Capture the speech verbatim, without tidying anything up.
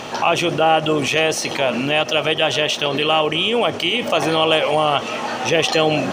ajudado Jéssica, né, através da gestão de Laurinho aqui, fazendo uma, uma gestão